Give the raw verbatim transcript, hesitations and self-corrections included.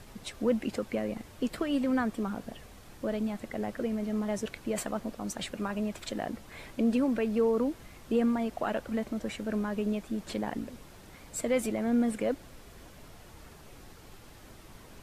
ውድ ኢትዮጵያውያን ኢትዮ ኢሉሚናንቲ ማህበር ወረኛ ተቀላቀሉ የመጀመሪያ ዙር ክፍያ ሰባት መቶ ሃምሳ ሺህ ብር ማግኘት ይችላሉ እንዲሁም በየወሩ የማይቋረጥ ሁለት መቶ ሺህ ብር ማግኘት ይችላሉ ስለዚህ ለመመዝገብ